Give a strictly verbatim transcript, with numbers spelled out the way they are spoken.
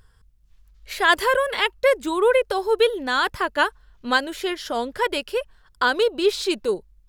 সাধারণ একটা জরুরি তহবিল না থাকা মানুষের সংখ্যা দেখে আমি বিস্মিত।